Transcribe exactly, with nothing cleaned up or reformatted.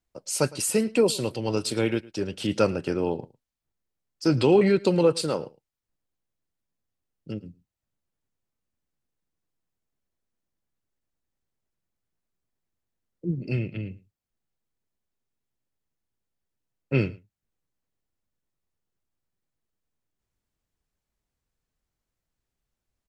さっき宣教師の友達がいるっていうの聞いたんだけど、それどういう友達なの？うん。うんうんうん。うん。